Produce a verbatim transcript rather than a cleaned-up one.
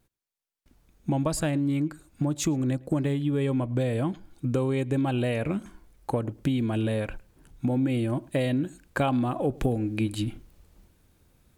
Mombasa en nying mochung' ne kuonde yueyo mabeyo, dho wedhe maler kod pi maler, momiyo en kama opong' gi ji.